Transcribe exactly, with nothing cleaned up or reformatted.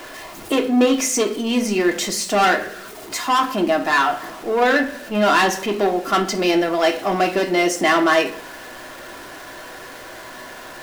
it makes it easier to start talking about. Or, you know, as people will come to me and they're like, oh my goodness, now my